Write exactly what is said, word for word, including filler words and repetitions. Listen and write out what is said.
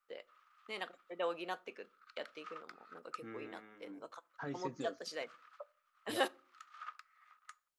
て、ね、なんかそれで補っていくやっていくのもなんか結構いいなってなんか思っちゃった次第